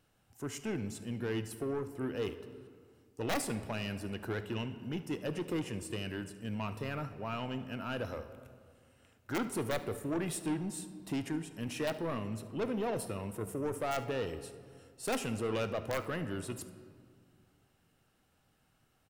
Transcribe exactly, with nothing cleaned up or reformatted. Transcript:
For students in grades four through eight, the lesson plans in the curriculum meet the education standards in Montana, Wyoming, and Idaho. Groups of up to forty students, teachers, and chaperones live in Yellowstone for four or five days. Sessions are led by park rangers. It's